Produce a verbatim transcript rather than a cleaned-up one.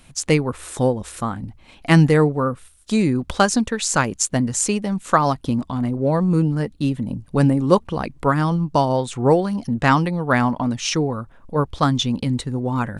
They were full of fun, and there were few pleasanter sights than to see them frolicking on a warm moonlit evening, when they looked like brown balls rolling and bounding around on the shore or plunging into the water.